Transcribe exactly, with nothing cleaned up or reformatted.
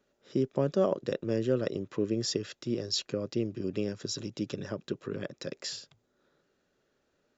he pointed out that measures like improving safety and security in buildings and facilities can help to prevent attacks